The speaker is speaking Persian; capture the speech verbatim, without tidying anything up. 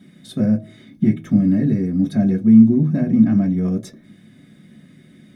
و یک تونل متعلق به این گروه در این عملیات